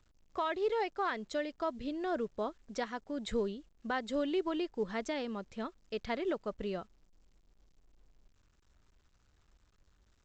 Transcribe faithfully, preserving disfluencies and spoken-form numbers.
କଢ଼ିର ଏକ ଆଞ୍ଚଳିକ ଭିନ୍ନ ରୂପ ଯାହାକୁ ଝୋଇ ବା ଝୋଲି ବୋଲି କୁହାଯାଏ ମଧ୍ୟ ଏଠାରେ ଲୋକପ୍ରିୟ ।